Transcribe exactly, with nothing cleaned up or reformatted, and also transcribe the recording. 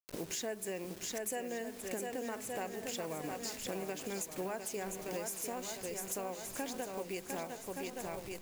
uprzedzeń. Chcemy ten temat tabu przełamać, ponieważ menstruacja to jest coś, co każda kobieta, kobieta